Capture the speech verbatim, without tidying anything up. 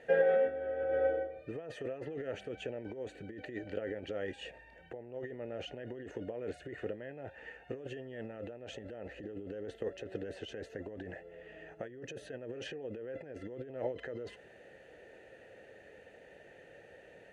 Dva su razloga što će nam gost biti Dragan Džajić. Po mnogima naš najbolji fudbaler svih vremena, rođen je na današnji dan hiljadu devetsto četrdeset šeste. godine. A juče se navršilo devetnaest godina od kada su